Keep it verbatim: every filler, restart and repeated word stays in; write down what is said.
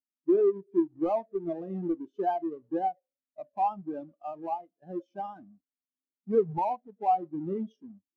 Those who dwelt in the land of the shadow of death, upon them a light has shined. You have multiplied the nations.